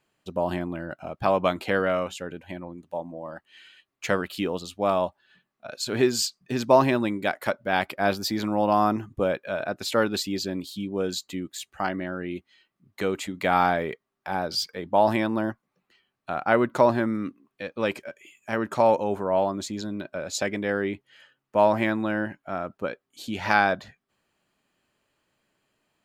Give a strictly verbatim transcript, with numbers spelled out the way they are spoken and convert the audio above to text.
a ball handler. Uh, Paolo Banchero started handling the ball more. Trevor Keels as well. Uh, so his his ball handling got cut back as the season rolled on, but uh, at the start of the season, he was Duke's primary go-to guy as a ball handler. Uh, I would call him like I would call overall in the season a secondary ball handler, uh, but he had